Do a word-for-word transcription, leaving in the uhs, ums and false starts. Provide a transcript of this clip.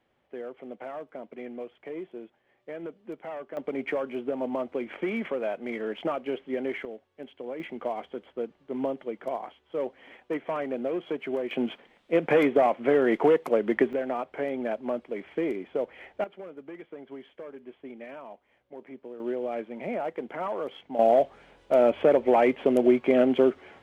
there from the power company in most cases, and the, the power company charges them a monthly fee for that meter. It's not just the initial installation cost, it's the, the monthly cost. So they find in those situations it pays off very quickly because they're not paying that monthly fee. So that's one of the biggest things we've started to see now. More people are realizing, hey, I can power a small uh, set of lights on the weekends or